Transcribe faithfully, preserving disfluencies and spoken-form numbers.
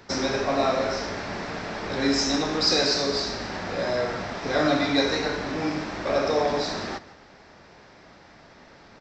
de palabras, rediseñando procesos, eh, crear una biblioteca común para todos.